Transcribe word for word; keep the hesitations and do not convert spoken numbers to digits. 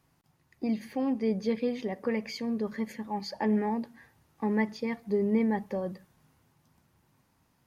Il fonde et dirige la collection de référence allemande en matière de nématodes.